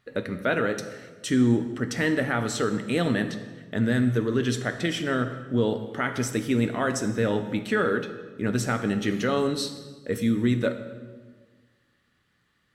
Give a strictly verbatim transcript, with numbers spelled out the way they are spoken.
a Confederate to pretend to have a certain ailment, and then the religious practitioner will practice the healing arts and they'll be cured. You know, this happened in Jim Jones. If you read the